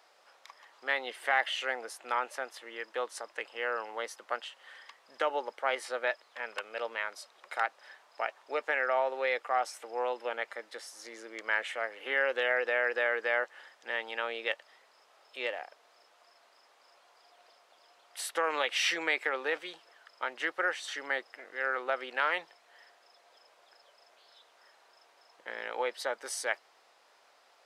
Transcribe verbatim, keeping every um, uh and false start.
manufacturing this nonsense where you build something here and waste a bunch, double the price of it, and the middleman's cut by whipping it all the way across the world when it could just as easily be manufactured here, there, there, there, there, and then, you know, you get, you get a storm like Shoemaker-Levy on Jupiter, Shoemaker-Levy nine, and it wipes out this sec